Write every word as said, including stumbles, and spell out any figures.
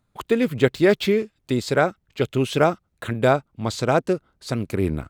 مُختٔلِف جٹھیہِ چھِ تیسرا، چتھوسرا، کھنڈا، مصرا تہٕ سنکیرنہ۔